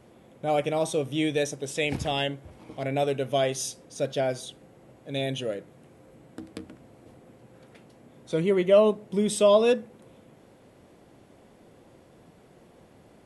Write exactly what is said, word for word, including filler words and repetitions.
Now I can also view this at the same time on another device, such as an Android. So here we go, Blue Solid.